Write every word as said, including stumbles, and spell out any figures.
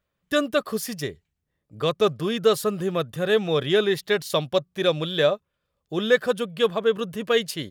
ଅତ୍ୟନ୍ତ ଖୁସି ଯେ ଗତ ଦୁଇ ଦଶନ୍ଧି ମଧ୍ୟରେ ମୋ ରିଅଲ୍ ଇଷ୍ଟେଟ୍ ସମ୍ପତ୍ତିର ମୂଲ୍ୟ ଉଲ୍ଲେଖଯୋଗ୍ୟ ଭାବେ ବୃଦ୍ଧି ପାଇଛି।